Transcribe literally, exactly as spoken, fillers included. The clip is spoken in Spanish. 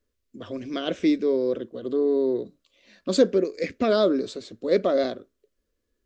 bajo un SmartFit o recuerdo, no sé, pero es pagable, o sea, se puede pagar.